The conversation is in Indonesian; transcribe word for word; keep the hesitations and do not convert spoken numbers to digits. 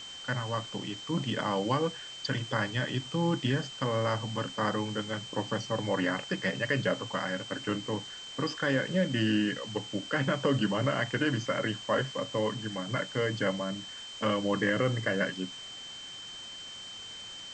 Karena waktu itu di awal ceritanya itu dia setelah bertarung dengan Profesor Moriarty kayaknya kan jatuh ke air terjun tuh. Terus kayaknya dibekukan atau gimana akhirnya bisa revive atau gimana ke zaman eh, modern kayak gitu.